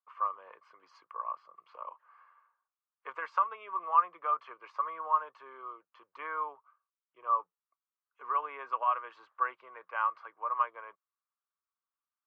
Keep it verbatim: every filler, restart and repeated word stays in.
from it. It's going to be super awesome. So if there's something you've been wanting to go to, if there's something you wanted to, to do, you know, it really is, a lot of it's just breaking it down to like, what am I going to